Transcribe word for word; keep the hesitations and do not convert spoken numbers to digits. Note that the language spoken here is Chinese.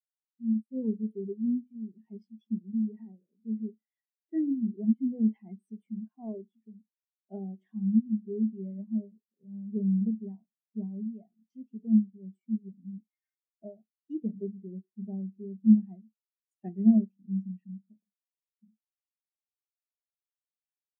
嗯，所以我就觉得英剧还是挺厉害的，就是虽然你完全没有台词，全靠这种呃场景堆叠，然后嗯、呃、演员的表表演、肢体动作去演绎，呃一点都不觉得枯燥，我觉得真的还反正让我挺印象深刻的。